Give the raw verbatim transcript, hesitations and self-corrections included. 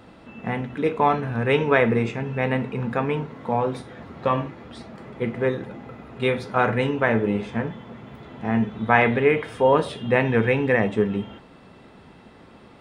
and click on ring vibration. When an incoming calls comes, it will gives a ring vibration, and vibrate first then ring gradually.